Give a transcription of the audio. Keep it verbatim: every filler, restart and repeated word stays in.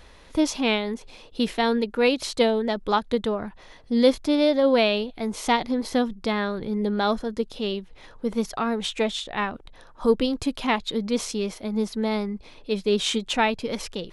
With his hands he found the great stone that blocked the door, lifted it away, and sat himself down in the mouth of the cave with his arms stretched out, hoping to catch Odysseus and his men if they should try to escape.